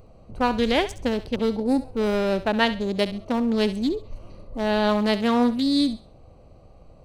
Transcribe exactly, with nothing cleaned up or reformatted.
Territoire de l'Est, euh, qui regroupe euh, pas mal de- d'habitants de Noisy. Euh, on avait envie